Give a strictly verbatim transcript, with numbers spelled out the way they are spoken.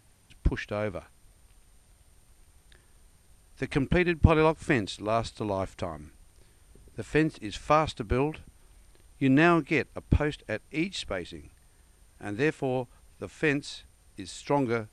It's pushed over. The completed polylock fence lasts a lifetime. The fence is fast to build. You now get a post at each spacing, and therefore the fence is stronger